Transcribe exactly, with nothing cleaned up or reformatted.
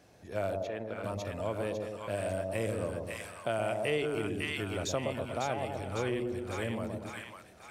centonovantanove uh, euro uh, e il, il, la somma totale che noi vedremo